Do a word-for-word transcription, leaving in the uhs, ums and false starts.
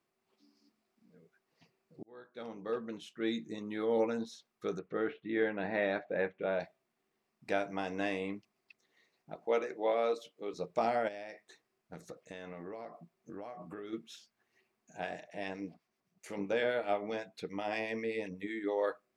Worked on Bourbon Street in New Orleans for the first year and a half after I got my name. What it was was a fire act and a rock rock groups, uh, and from there I went to Miami and New York